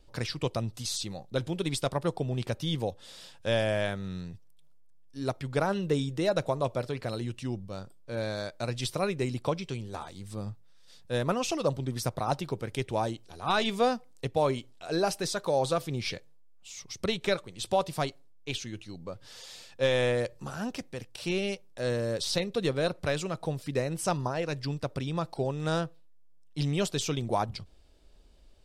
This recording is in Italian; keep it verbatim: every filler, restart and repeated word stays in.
cresciuto tantissimo dal punto di vista proprio comunicativo. Ehm, la più grande idea da quando ho aperto il canale YouTube, eh, registrare i Daily Cogito in live, eh, ma non solo da un punto di vista pratico, perché tu hai la live e poi la stessa cosa finisce su Spreaker, quindi Spotify e su YouTube, eh, ma anche perché eh, sento di aver preso una confidenza mai raggiunta prima con il mio stesso linguaggio.